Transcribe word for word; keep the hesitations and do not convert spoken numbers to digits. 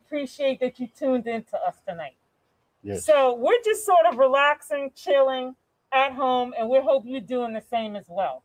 appreciate that you tuned in to us tonight. Yes. So we're just sort of relaxing, chilling at home, and we hope you're doing the same as well.